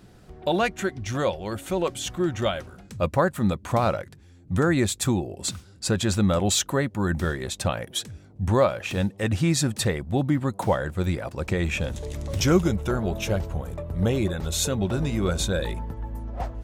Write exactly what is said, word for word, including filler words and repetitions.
Electric drill or Phillips screwdriver. Apart from the product, various tools, such as the metal scraper in various types, brush, and adhesive tape will be required for the application. Jogan Thermal Checkpoint, made and assembled in the U S A.